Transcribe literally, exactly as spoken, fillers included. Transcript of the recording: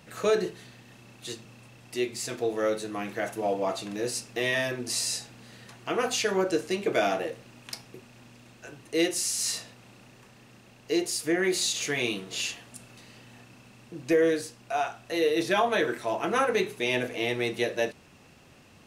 Could just dig simple roads in Minecraft while watching this, and I'm not sure what to think about it. It's it's very strange. There's, uh, as y'all may recall, I'm not a big fan of animated yet. That